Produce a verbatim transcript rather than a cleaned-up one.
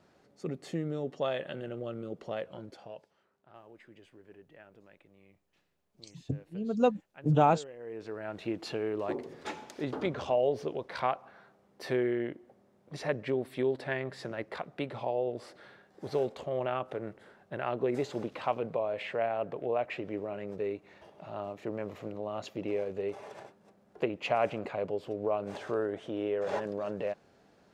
sort of two mil plate and then a one mil plate on top, uh, which we just riveted down to make a new new surface. And some other areas around here too, like these big holes that were cut to, this had dual fuel tanks and they cut big holes. It was all torn up and, and ugly. This will be covered by a shroud, but we'll actually be running the, uh, if you remember from the last video, the, the charging cables will run through here and then run down.